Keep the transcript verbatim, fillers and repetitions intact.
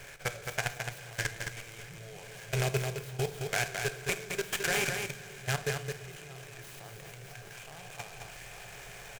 Another, another talk about the thing that's strange. Now, now they're picking up this Sunday.